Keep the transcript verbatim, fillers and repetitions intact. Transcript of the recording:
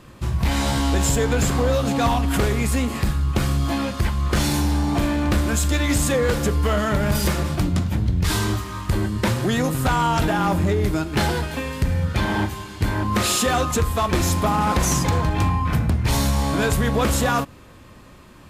They say this world's gone crazy, it's getting set to burn. We'll find our haven, shelter from the sparks, and as we watch out